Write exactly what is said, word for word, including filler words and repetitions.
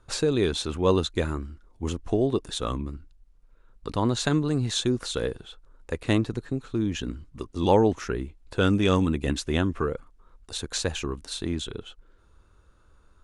Acilius, as well as Gan, was appalled at this omen, but on assembling his soothsayers, they came to the conclusion that the laurel tree turned the omen against the emperor, the successor of the Caesars.